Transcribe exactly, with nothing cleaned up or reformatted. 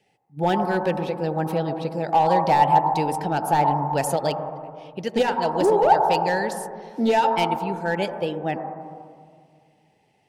one group in particular, one family in particular, all their dad had to do was come outside and whistle. Like, he did the, yeah. the whistle with their fingers. Yeah. And if you heard it, they went